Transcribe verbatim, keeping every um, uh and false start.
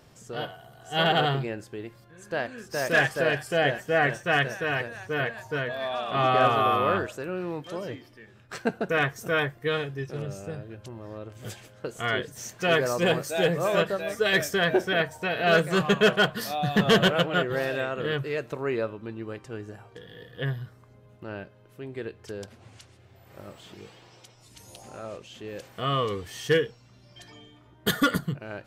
So, uh, start uh, up again, Speedy. Stack, stack, stack, stack, stack, stack, stack, stack, stack, stack. These guys are the worst. They don't even want to play. Stack, stack, go ahead, dude. Alright, stack, stack, stack, stack, stack, stack, stack. Right when he ran out of, he had three of them, and you wait till he's out. Alright, if we can get it to, oh shit, oh shit, oh shit. Alright,